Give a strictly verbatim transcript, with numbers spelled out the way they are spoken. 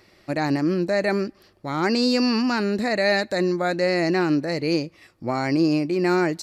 ഒരനന്തരം വാണിയും Manthara തൻവദനാന്തരെ വാണിയിടിനാൾ